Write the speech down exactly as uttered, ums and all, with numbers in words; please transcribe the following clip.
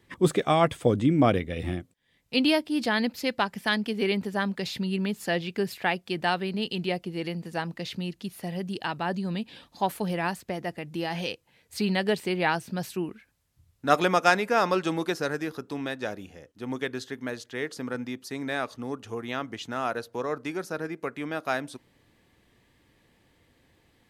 उसके आठ फौजी मारे गए हैं। इंडिया की जानिब से पाकिस्तान के ज़ेर इंतज़ाम कश्मीर में सर्जिकल स्ट्राइक के दावे ने इंडिया के ज़ेर इंतज़ाम कश्मीर की सरहदी आबादियों में खौफ व हिरास पैदा कर दिया है। श्रीनगर से रियाज मसरूर। नक़ल मकानी का अमल जम्मू के सरहदी खित्तों में जारी है। जम्मू के डिस्ट्रिक्ट मजिस्ट्रेट सिमरनदीप सिंह ने अखनूर, झोड़ियां, बिश्ना, आरएसपुर और दीगर सरहदी पट्टियों में कायम